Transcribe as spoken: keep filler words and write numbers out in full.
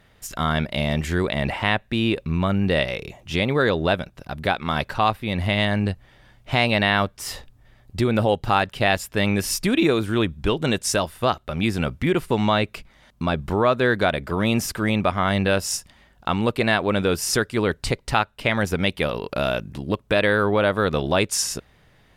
I'm Andrew, and happy Monday, January eleventh. I've got my coffee in hand, hanging out, doing the whole podcast thing. The studio is really building itself up. I'm using a beautiful mic. My brother got a green screen behind us. I'm looking at one of those circular TikTok cameras that make you uh, look better or whatever, the lights.